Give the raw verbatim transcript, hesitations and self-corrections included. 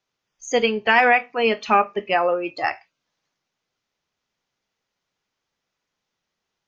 sitting directly atop the gallery deck.